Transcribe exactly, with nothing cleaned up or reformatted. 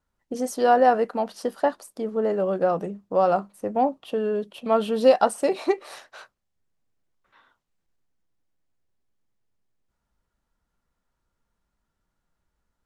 J'y suis allée avec mon petit frère parce qu'il voulait le regarder. Voilà, c'est bon, tu, tu m'as jugé assez.